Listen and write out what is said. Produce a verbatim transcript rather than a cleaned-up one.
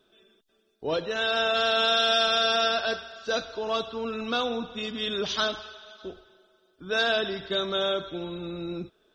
وجاءت سكرة الموت بالحق ذلك ما كنت